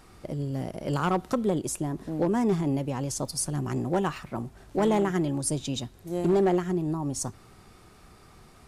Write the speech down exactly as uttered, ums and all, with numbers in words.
العرب قبل الإسلام، وما نهى النبي عليه الصلاة والسلام عنه ولا حرمه ولا لعن المزججة، إنما لعن النامصة.